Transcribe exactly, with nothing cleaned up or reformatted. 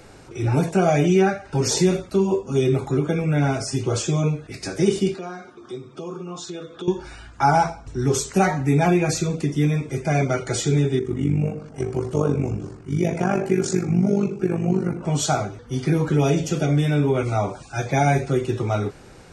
En nuestra bahía, por cierto, eh, nos coloca en una situación estratégica en torno, ¿cierto?, a los tracks de navegación que tienen estas embarcaciones de turismo eh, por todo el mundo. Y acá quiero ser muy, pero muy responsable. Y creo que lo ha dicho también el gobernador. Acá esto hay que tomarlo.